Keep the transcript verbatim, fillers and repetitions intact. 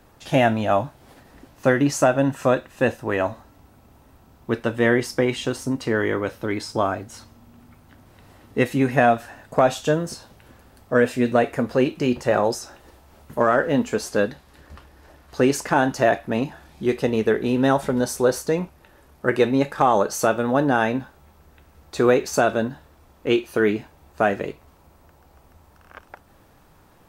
Cameo thirty-seven foot fifth wheel with the very spacious interior with three slides. If you have questions, or if you'd like complete details, or are interested, please contact me. You can either email from this listing or give me a call at seven one nine, two eight seven, eight three five eight.